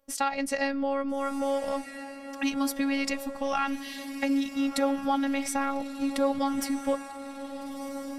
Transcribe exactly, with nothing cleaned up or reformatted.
starting to earn more and more and more. And it must be really difficult, and, and you, you don't want to miss out. You don't want to, but